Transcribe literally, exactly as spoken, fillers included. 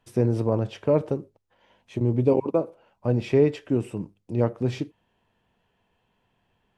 listenizi bana çıkartın. Şimdi bir de orada hani şeye çıkıyorsun yaklaşık